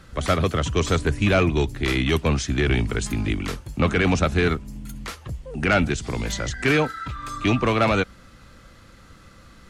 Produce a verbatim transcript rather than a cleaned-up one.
Pasar a otras cosas, decir algo que yo considero imprescindible. No queremos hacer grandes promesas. Creo que un programa de...